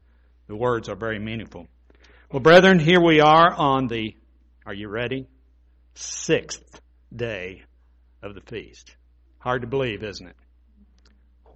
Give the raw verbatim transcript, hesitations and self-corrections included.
The words are very meaningful. Well, brethren, here we are on the, are you ready? Sixth day of the feast. Hard to believe, isn't it?